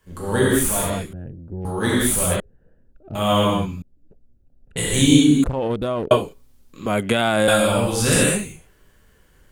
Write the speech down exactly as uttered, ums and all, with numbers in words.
Great fight, man. Great fight. Um, and he called out my guy uh, Jose.